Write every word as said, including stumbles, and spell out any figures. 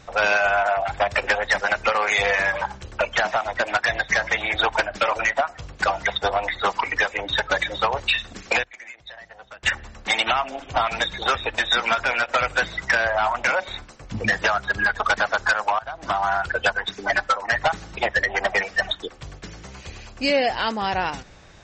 በአገር ደረጃ በነበረው የእርዳታ መጠን መቀነስ ጋር ተያይዞ ከነበረው ሁኔታ እስካሁን ድረስ በመንግስት በኩል ድጋፍ የሚሰጣቸው ሰዎች ሁለት ጊዜ ብቻ ነው የደረሳቸው። ሚኒማም አምስት ዙር ስድስት ዙር መቅረብ ነበረበት ከአሁን ድረስ። ስለዚህ አሁን ስምነቱ ከተፈጠረ በኋላ ከዛ በፊት የነበረው ሁኔታ የተለየ ነገር የለም። የአማራ